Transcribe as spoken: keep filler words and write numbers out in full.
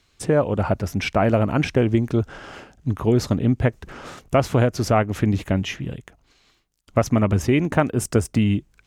her oder hat das einen steileren Anstellwinkel, einen größeren Impact? Das vorherzusagen, finde ich ganz schwierig. Was man aber sehen kann, ist, dass die